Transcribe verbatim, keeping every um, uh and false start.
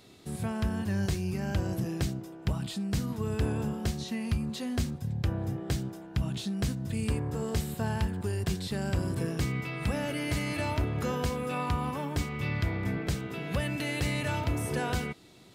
In front of the other, watching the world changing, watching the people fight with each other. Where did it all go wrong? When did it all start?